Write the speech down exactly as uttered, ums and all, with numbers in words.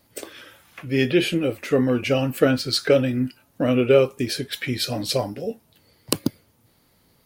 The addition of drummer John Francis Gunning rounded out the six-piece ensemble.